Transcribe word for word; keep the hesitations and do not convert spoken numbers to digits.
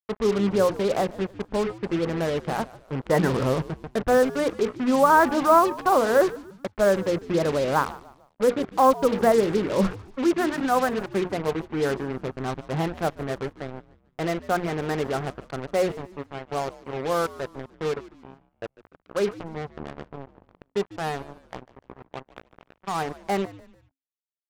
leave your day as it's supposed to be in America, in general. Apparently, if you are the wrong color, apparently it's the other way around. Which is also very real. We turned it over into the precinct, obviously we are doing taking out the handcuffs and everything. And then Sonia and the manager have this conversation. She's like, well, it's your work, let's make sure that the situation is and everything is different and time. And